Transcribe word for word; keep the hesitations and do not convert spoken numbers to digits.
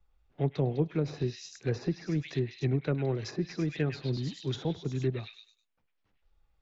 Entend replacer la sécurité, et notamment la sécurité incendie, au centre du débat.